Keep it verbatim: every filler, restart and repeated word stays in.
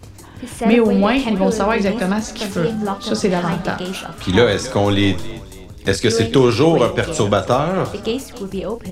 Mais au moins, ils vont savoir exactement ce qu'ils font. Ça, c'est l'avantage. Puis là, est-ce qu'on les... Est-ce que c'est toujours un perturbateur?